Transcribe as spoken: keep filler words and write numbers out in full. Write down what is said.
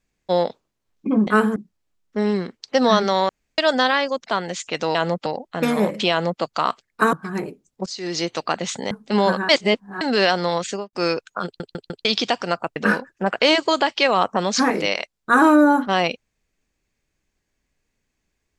を、うん、あ、うん。でも、あはい。の、いろいろ習い事なんですけど、ピアノと、あの、ええ、ピアノとか、あ、はい。お習字とかですね。でも、はい。全部、あの、すごく、あの、行きたくなかったけあ、ど、なんか、英語だけは楽しくはい。て、ああ、はい。